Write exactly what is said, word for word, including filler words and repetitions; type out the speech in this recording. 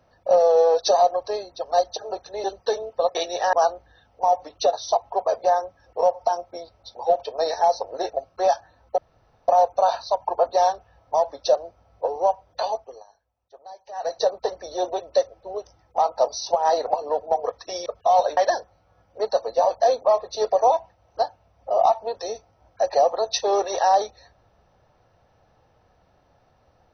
ច្រើននោះទេចំណែកចឹងដូចគ្នាយើងទិញផលិតនេះអាបានមកពីចិត្តសពគ្រប់បែបយ៉ាងរាប់តាំងពីម្ហូបចំណីអាហារសម្លៀកបំពាក់ប្រើប្រាស់សពគ្រប់បែបយ៉ាងមកពីចិនរាប់កោតដុល្លារចំណែកការដែលចិនទិញពីយើងវិញតិចតួចបានតាមស្វាយរបស់លោកមុងរទ្ធីដល់អីហ្នឹងមានតែប្រយោជន៍អីដល់ប្រជាពលរដ្ឋណាអត់មានទេហើយក្រៅពីនោះឈើនេះអាយ